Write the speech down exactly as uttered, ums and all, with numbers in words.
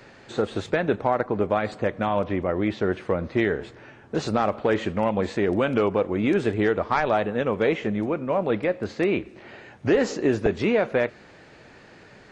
Of suspended particle device technology by Research Frontiers. This is not a place you'd normally see a window, but we use it here to highlight an innovation you wouldn't normally get to see. This is the G F X